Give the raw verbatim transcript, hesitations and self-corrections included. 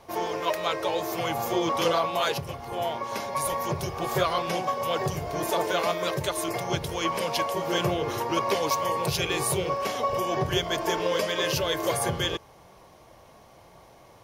Normal car au fond il faut de la maille, je comprends. Disons qu'il faut tout pour faire un monde. Moi le tout pousse à faire un meurtre car ce tout est trop immonde. J'ai trouvé long le temps où je me rongeais les ongles pour oublier mes démons, aimer les gens et faire s'aimer les...